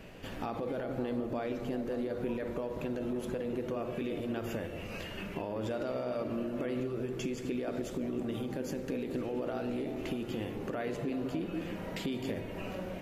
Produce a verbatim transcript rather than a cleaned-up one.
आप अगर अपने मोबाइल के अंदर या फिर लैपटॉप के अंदर यूज़ करेंगे तो आपके लिए इनफ है, और ज़्यादा बड़ी जो चीज़ के लिए आप इसको यूज़ नहीं कर सकते, लेकिन ओवरऑल ये ठीक है, प्राइस भी इनकी ठीक है।